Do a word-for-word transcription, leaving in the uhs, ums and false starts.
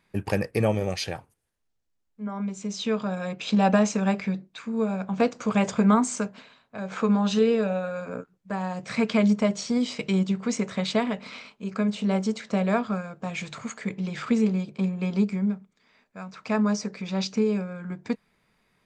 elles prennent énormément cher. Non, mais c'est sûr. Euh, et puis là-bas, c'est vrai que tout. Euh, en fait, pour être mince, euh, faut manger euh, bah, très qualitatif et du coup, c'est très cher. Et comme tu l'as dit tout à l'heure, euh, bah, je trouve que les fruits et les, et les légumes, en tout cas, moi, ce que j'achetais euh, le peu